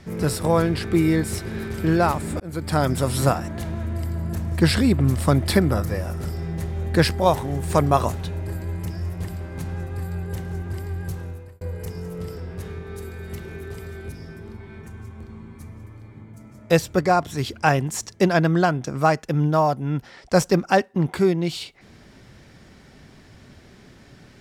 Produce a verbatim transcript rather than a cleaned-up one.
des Rollenspiels Love in the Times of Zeit. Geschrieben von Timberware. Gesprochen von Marott. Es begab sich einst in einem Land weit im Norden, das dem alten König